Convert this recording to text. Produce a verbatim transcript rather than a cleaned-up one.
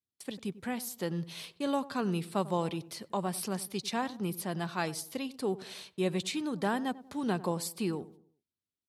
tvrdi Preston, je lokalni favorit. Ova slastičarnica na High Streetu je većinu dana puna gostiju.